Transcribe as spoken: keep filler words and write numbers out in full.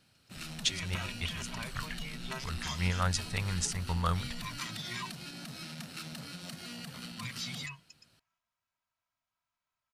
Just maybe it wouldn't realise a thing in a single moment.